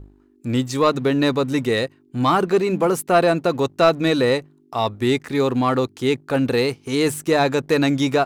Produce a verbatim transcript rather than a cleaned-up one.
ನಿಜ್ವಾದ್ ಬೆಣ್ಣೆ ಬದ್ಲಿಗೆ ಮಾರ್ಗರೀನ್ ಬಳಸ್ತಾರೆ ಅಂತ ಗೊತ್ತಾದ್ಮೇಲೆ ಆ ಬೇಕ್ರಿಯೋರ್ ಮಾಡೋ ಕೇಕ್ ಕಂಡ್ರೆ ಹೇಸ್ಗೆ ಆಗತ್ತೆ ನಂಗೀಗ.